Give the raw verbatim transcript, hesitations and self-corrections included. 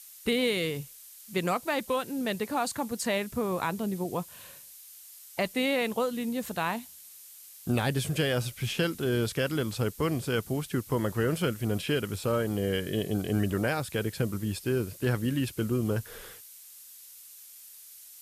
Det vil nok være i bunden, men det kan også komme på tale på andre niveauer. Er det en rød linje for dig? Nej, det synes jeg er altså specielt øh, skattelettelser i bunden, ser jeg positivt på. Man kunne eventuelt finansiere det ved så en, øh, en, en millionærskat eksempelvis. Det, det har vi lige spillet ud med.